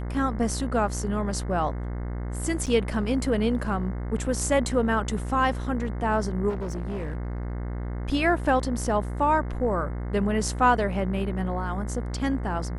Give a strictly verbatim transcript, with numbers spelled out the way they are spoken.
Count Besugov's enormous wealth, since he had come into an income which was said to amount to five hundred thousand rubles a year. Pierre felt himself far poorer than when his father had made him an allowance of ten thousand